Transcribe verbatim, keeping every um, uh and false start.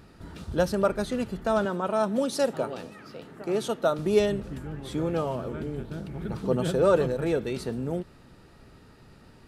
Las embarcaciones que estaban amarradas muy cerca. Ah, bueno, sí. Que eso también, si uno, los conocedores de río te dicen nunca.